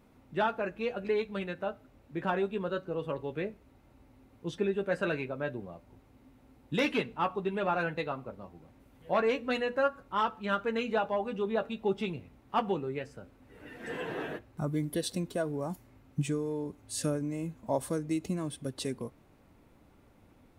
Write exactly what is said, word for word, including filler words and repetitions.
जा करके अगले एक महीने तक भिखारियों की मदद करो सड़कों पे, उसके लिए जो पैसा लगेगा मैं दूंगा आपको, लेकिन आपको दिन में बारह घंटे काम करना होगा और एक महीने तक आप यहाँ पे नहीं जा पाओगे, जो भी आपकी कोचिंग है। अब बोलो यस सर। अब इंटरेस्टिंग क्या हुआ, जो सर ने ऑफर दी थी ना उस बच्चे को,